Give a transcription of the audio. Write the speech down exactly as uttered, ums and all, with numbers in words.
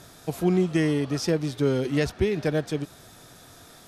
On fournit des, des services de I S P, Internet Service.